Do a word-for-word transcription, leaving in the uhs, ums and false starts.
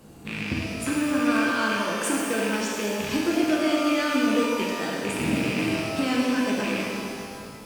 様々あの腐っておりまして、ヘトヘトで部屋に戻ってきたらですね、部屋の中が